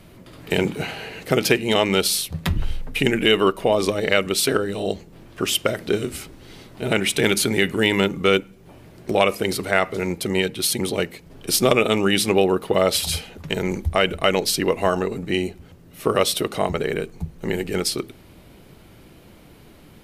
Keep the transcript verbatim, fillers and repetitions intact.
And kind of taking on this punitive or quasi-adversarial perspective, and I understand it's in the agreement, but a lot of things have happened, and to me it just seems like it's not an unreasonable request, and I, I don't see what harm it would be for us to accommodate it. I mean, again, it's a